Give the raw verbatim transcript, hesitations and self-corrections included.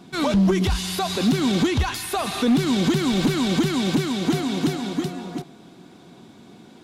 We got something new, we got something new, new, new, new, new, new, new.